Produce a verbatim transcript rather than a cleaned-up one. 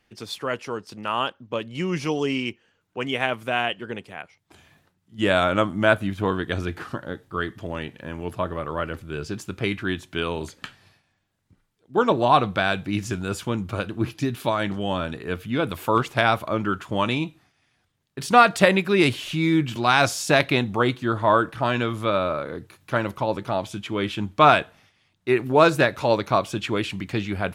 it's a stretch or it's not. But usually when you have that, you're going to cash. Yeah, and I'm, Matthew Torvik has a great point, and we'll talk about it right after this. It's the Patriots-Bills. Weren't a lot of bad beats in this one, but we did find one. If you had the first half under twenty, it's not technically a huge last-second break-your-heart kind of uh, kind of call-the-cop situation, but it was that call-the-cop situation because you had